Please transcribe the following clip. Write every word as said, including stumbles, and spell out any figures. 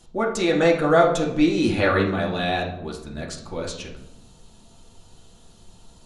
"What do you make her out to be, Harry, my lad?" was the next question.